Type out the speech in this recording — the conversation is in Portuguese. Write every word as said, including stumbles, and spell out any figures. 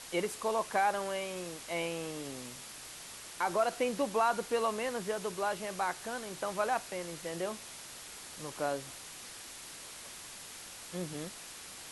Eles colocaram em, em... Agora tem dublado pelo menos, e a dublagem é bacana, então vale a pena, entendeu? No caso. Uhum.